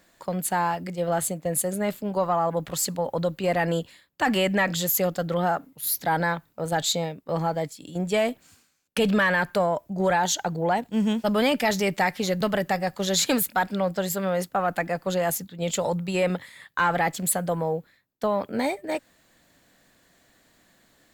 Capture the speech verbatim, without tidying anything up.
konca, kde vlastne ten sex nefungoval alebo proste bol odopieraný, tak jednak, že si ho tá druhá strana začne hľadať inde, keď má na to guráž a gule. Mm-hmm. Lebo nie každý je taký, že dobre, tak akože žijem s partnerom, ktorý so mnou nespáva, tak akože ja si tu niečo odbijem a vrátim sa domov. To ne, ne.